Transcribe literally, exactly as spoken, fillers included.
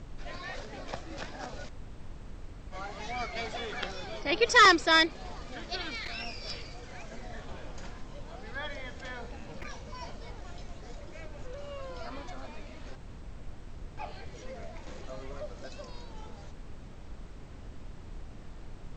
Take your time, son.